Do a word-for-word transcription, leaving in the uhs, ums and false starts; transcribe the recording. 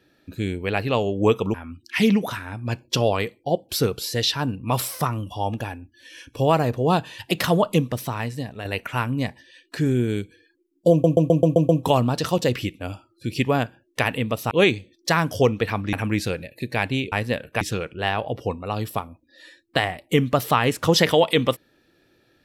คือเวลาที่เราเวิร์กกับลูกค้าให้ลูกค้ามาจอย observe session มาฟังพร้อมกันเพราะว่าอะไรเพราะว่าไอ้คำว่า empathize เนี่ยหลายๆครั้งเนี่ยคือองค์องค์องค์องค์กรมักจะเข้าใจผิดนะคือคิดว่าการ empathize เอ้ยจ้างคนไปทำทำ research เนี่ยคือการที่ไอซ์เนี่ยการ research แล้วเอาผลมาเล่าให้ฟังแต่ empathize เขาใช้คำว่า empathize